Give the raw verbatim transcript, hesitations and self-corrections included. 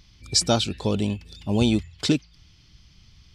it starts recording, and when you click